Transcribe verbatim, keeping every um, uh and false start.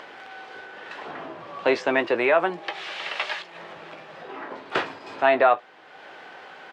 Place them into the oven. Find out